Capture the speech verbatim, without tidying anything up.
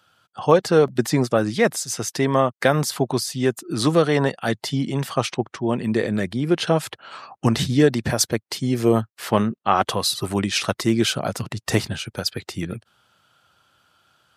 Heute bzw. jetzt ist das Thema ganz fokussiert souveräne I T-Infrastrukturen in der Energiewirtschaft und hier die Perspektive von Atos, sowohl die strategische als auch die technische Perspektive.